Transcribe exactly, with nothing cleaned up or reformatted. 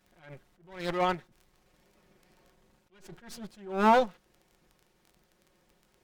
And good morning, everyone. Blessed Christmas to you all.